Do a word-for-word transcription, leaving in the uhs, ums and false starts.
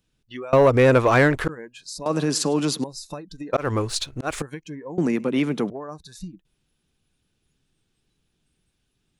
Euel, a man of iron courage, saw that his soldiers must fight to the uttermost, not for victory only, but even to ward off defeat.